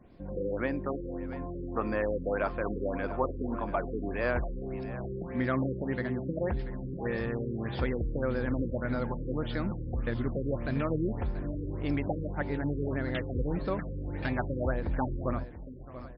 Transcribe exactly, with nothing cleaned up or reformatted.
eventos donde poder hacer un poco de networking, compartir ideas. Mi nombre es Felipe Caño Torres, eh, soy el C E O de Dynamic Network Solution del grupo Dios Technologies. Invitamos a que el año que viene vengáis al evento, venga a ver, conocer.